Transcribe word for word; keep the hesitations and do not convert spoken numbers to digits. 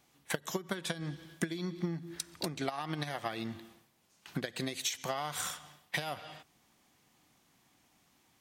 Verkrüppelten, Blinden und Lahmen herein. Und der Knecht sprach: Herr,